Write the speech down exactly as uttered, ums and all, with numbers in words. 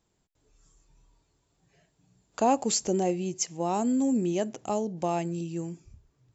как установить ванну мед албанию